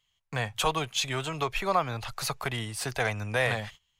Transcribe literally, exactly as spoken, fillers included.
네, 저도 지금 요즘도 피곤하면 다크서클이 있을 때가 있는데 네.